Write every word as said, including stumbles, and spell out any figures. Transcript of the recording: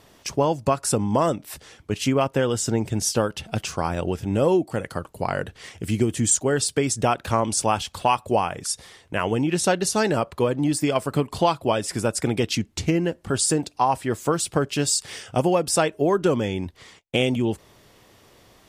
twelve bucks a month, but you out there listening can start a trial with no credit card required if you go to squarespace.com slash clockwise. Now, when you decide to sign up, go ahead and use the offer code clockwise because that's going to get you ten percent off your first purchase of a website or domain, and you will